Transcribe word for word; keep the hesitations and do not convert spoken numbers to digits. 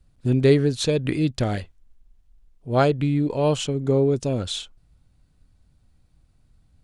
Then David said to Ittai, "Why do you also go with us?"